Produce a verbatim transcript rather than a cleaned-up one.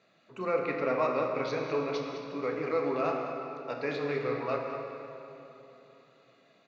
L'estructura arquitravada presenta una estructura irregular atesa la irregularitat.